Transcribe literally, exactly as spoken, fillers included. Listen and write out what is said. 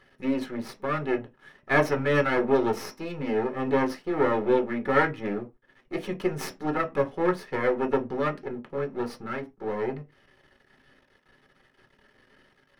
These responded, "As a man I will esteem you, and as hero will regard you, if you can split up a horsehair with a blunt and pointless knife blade."